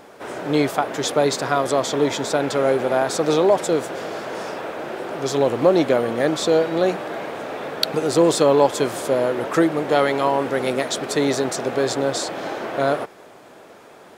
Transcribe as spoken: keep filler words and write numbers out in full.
New factory space to house our solution centre over there. So there's a lot of there's a lot of money going in, certainly, but there's also a lot of uh, recruitment going on, bringing expertise into the business. Uh,